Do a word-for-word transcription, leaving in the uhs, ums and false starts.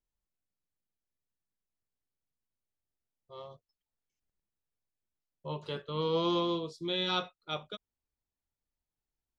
हाँ। ओके, तो उसमें आप आपका